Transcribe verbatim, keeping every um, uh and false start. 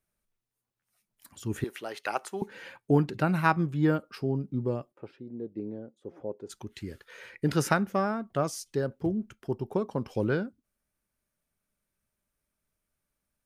So viel vielleicht dazu. Und dann haben wir schon über verschiedene Dinge sofort diskutiert. Interessant war, dass der Punkt Protokollkontrolle